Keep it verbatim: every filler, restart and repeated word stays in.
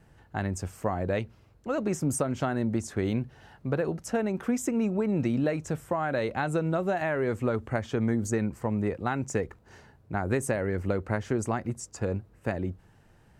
and into Friday. Well, there'll be some sunshine in between, but it will turn increasingly windy later Friday as another area of low pressure moves in from the Atlantic. Now, this area of low pressure is likely to turn fairly